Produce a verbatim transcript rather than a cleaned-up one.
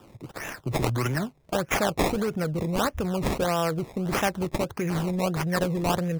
Це дурня? Так, це абсолютно дурня, тому що вісімдесят відсотків жінок з нерегулярним